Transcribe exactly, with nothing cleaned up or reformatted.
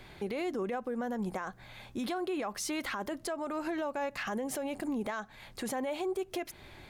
를 노려볼 만합니다. 이 경기 역시 다득점으로 흘러갈 가능성이 큽니다. 두산의 핸디캡